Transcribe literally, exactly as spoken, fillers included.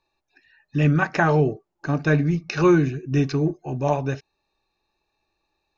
Les maquereaux, quant à lui, creusent des trous au bord des fenêtres.